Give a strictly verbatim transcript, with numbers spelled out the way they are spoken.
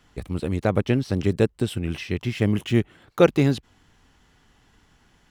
یَتھ منٛز امیتابھ بچن، سنجے دت تہٕ سنیل شیٹی شٲمِل چھِ۔ کٔر تِہنٛز